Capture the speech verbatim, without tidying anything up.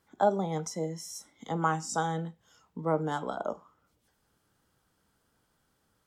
Atlantis, and my son, Romello.